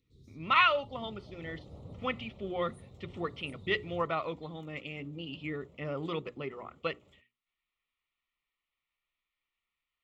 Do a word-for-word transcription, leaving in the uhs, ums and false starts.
my Oklahoma Sooners twenty-four to fourteen. A bit more about Oklahoma and me here a little bit later on. But